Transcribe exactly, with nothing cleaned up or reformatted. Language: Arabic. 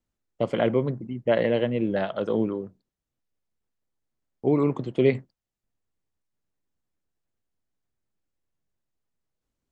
طب في الالبوم الجديد ده ايه الاغاني اللي قول قول قول قول كنت بتقول ايه؟